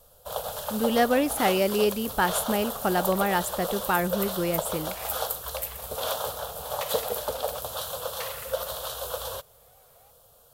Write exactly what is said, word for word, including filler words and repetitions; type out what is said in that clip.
দোলাবাৰী চাৰিআলিয়েদি পাঁচমাইল খলাবমা ৰাস্তাটো পাৰ হৈ গৈ আছিল